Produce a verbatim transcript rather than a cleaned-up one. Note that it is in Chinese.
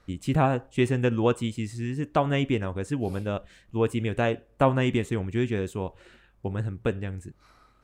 其他学生的逻辑其实是到那一边了，可是我们的逻辑没有到那一边，所以我们就会觉得说我们很笨这样子。